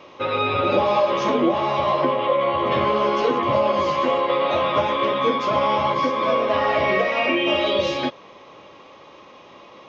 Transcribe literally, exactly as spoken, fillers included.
Wall to wall, hills of coast, back at the top,